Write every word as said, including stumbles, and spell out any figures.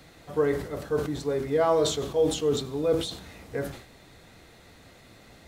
outbreak of herpes labialis or cold sores of the lips. If